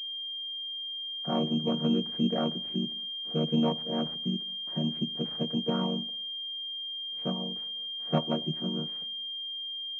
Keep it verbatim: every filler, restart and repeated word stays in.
one thousand one hundred feet altitude, thirty knots airspeed, ten feet per second down. Charles, felt like eternity.